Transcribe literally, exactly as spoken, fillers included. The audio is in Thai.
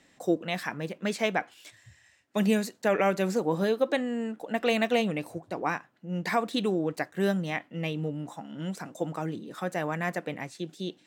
คุกเนี่ยค่ะไม่ไม่ใช่แบบบางทีเราเราจะรู้สึกว่าเฮ้ยก็เป็นนักเลงนักเลงอยู่ในคุกแต่ว่าเท่าที่ดูจากเรื่องนี้ในมุมของสังคมเกาหลีเข้าใจว่าน่าจะเป็นอาชีพที่